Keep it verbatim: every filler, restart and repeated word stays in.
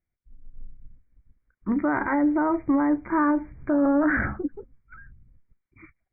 But I love my pasta.